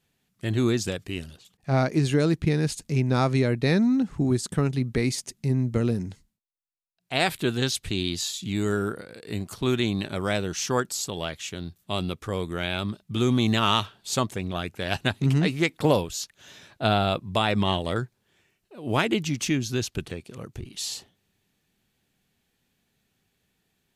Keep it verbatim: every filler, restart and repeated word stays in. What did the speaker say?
And who is that pianist? Uh, Israeli pianist Einav Yarden, who is currently based in Berlin. After this piece, you're including a rather short selection on the program, Blumina, something like that. Mm-hmm. I get close, uh, by Mahler. Why did you choose this particular piece?